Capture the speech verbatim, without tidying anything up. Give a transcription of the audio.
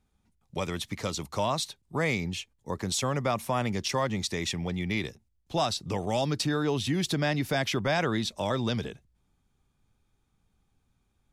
Whether it's because of cost, range, or concern about finding a charging station when you need it. Plus, the raw materials used to manufacture batteries are limited.